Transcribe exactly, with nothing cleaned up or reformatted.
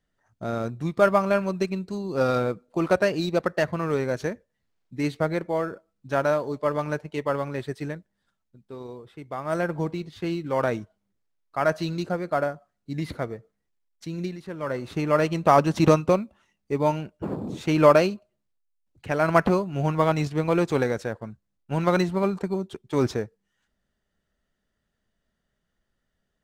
দুই পার বাংলার মধ্যে কিন্তু কলকাতায় এই ব্যাপারটা এখনো রয়ে গেছে। দেশভাগের পর যারা ওই পার বাংলা থেকে এপার বাংলা এসেছিলেন, তো সেই বাঙালার ঘটির সেই লড়াই, কারা চিংড়ি খাবে কারা ইলিশ খাবে, চিংড়ি ইলিশের লড়াই, সেই লড়াই কিন্তু আজও চিরন্তন। এবং সেই লড়াই খেলার মাঠেও মোহনবাগান ইস্ট বেঙ্গলেও চলে গেছে, এখন মোহনবাগান ইস্ট বেঙ্গল থেকেও চলছে।